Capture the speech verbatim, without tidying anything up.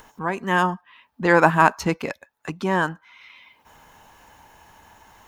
Right now, they're the hot ticket. Again,